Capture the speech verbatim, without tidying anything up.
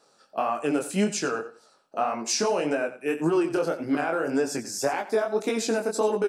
uh, in the future, um, showing that it really doesn't matter in this exact application if it's a little bit